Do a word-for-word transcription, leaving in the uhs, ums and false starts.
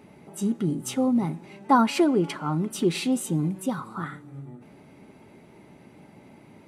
及比丘们到舍卫城去施行教化。